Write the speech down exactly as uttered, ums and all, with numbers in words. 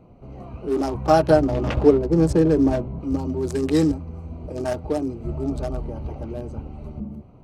unapata na unakula, lakini sasa ile mambo zingine inakuwa ni vigumu sana kuyatekeleza.